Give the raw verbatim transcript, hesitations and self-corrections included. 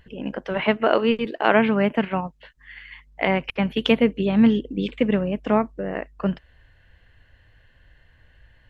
يعني كنت بحب قوي اقرا روايات الرعب. آه، كان في كاتب بيعمل بيكتب روايات رعب، آه، كنت